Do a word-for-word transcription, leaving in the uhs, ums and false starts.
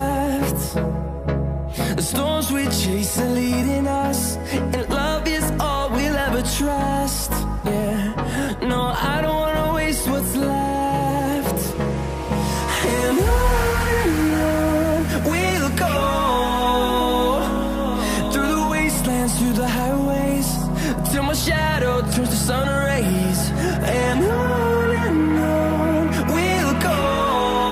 The storms we chase are leading us, and love is all we'll ever trust. Yeah, no, I don't wanna waste what's left. And on we'll go, through the wastelands, through the highways, till my shadow turns to sun rays. And on